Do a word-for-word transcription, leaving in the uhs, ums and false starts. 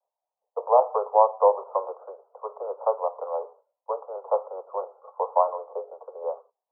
The blackbird watched all this from the tree, twisting its head left and right, blinking and testing its wings before finally taking to the air.